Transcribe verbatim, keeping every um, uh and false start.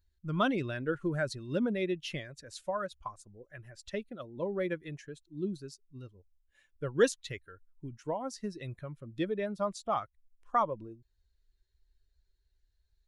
The moneylender who has eliminated chance as far as possible and has taken a low rate of interest loses little. The risk-taker who draws his income from dividends on stock probably